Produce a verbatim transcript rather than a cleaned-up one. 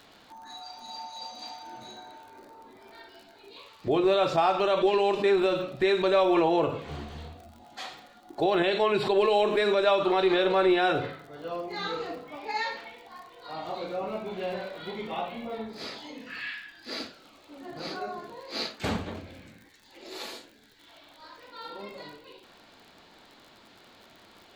बोल जरा साथ मेरा बोल, और तेज तेज बजाओ, बोलो और। कौन है कौन, इसको बोलो और तेज बजाओ, तुम्हारी मेहरबानी यार।